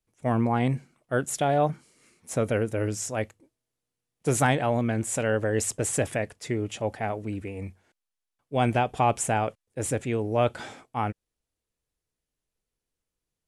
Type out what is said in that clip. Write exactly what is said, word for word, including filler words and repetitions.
form line art style. So there, there's like design elements that are very specific to Chilkat weaving. One that pops out is if you look on